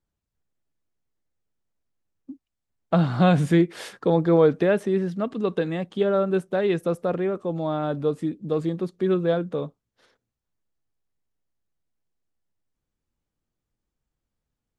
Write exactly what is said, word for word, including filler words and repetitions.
Ajá, sí, como que volteas y dices, no, pues lo tenía aquí, ahora dónde está, y está hasta arriba como a doci- doscientos pisos de alto.